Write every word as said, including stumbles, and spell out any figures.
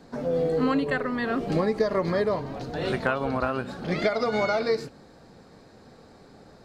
Mónica Romero. Mónica Romero. Ricardo Morales. Ricardo Morales.